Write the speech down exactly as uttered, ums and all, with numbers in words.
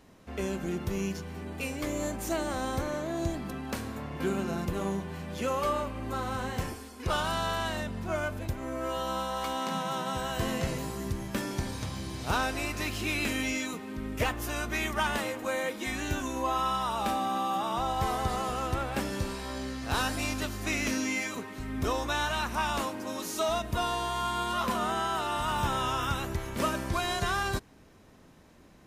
Every beat in time, girl, I know you're mine, my perfect rhyme. I need to hear you, got to be right where you are. I need to feel you, no matter how close so far.